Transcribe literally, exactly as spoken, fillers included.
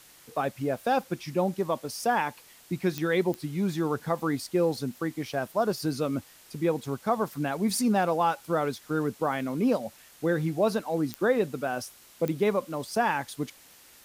by P F F, but you don't give up a sack because you're able to use your recovery skills and freakish athleticism to be able to recover from that. We've seen that a lot throughout his career with Brian O'Neill, where he wasn't always great at the best, but he gave up no sacks, which